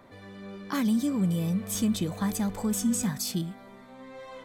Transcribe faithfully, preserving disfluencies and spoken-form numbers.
二零一五年迁至花椒坡新校区。